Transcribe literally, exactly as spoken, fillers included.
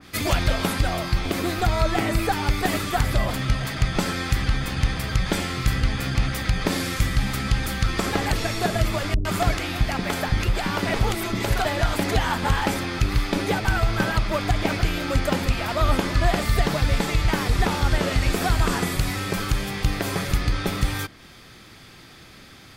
Muertos no, no les hacen caso. Al aspecto del sueño corrí la pesadilla, me puso un disco de los Clash. Llamaron a la puerta y abrí muy confiado. Este fue mi final, no me veréis jamás.